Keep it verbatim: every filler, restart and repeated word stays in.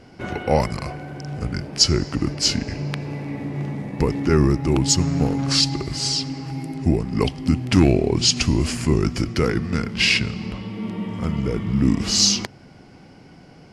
of honor and integrity. But there are those amongst us who unlock the doors to a further dimension and let loose